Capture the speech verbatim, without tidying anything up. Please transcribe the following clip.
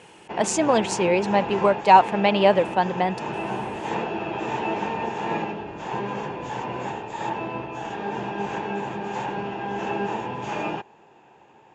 A similar series might be worked out from any other fundamental.